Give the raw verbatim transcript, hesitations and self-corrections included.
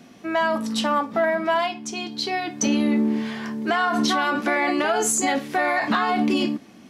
Mouth chomper, my teacher dear. Mouth chomper, nose sniffer, I peep